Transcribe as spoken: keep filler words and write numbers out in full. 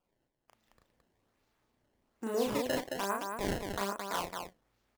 музыка а а а